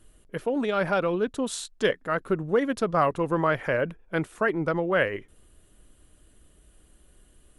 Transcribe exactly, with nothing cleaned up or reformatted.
If only I had a little stick, I could wave it about over my head and frighten them away.